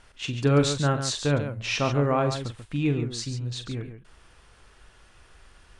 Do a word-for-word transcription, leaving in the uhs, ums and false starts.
She durst not stir, and shut her eyes for fear of seeing the spirit.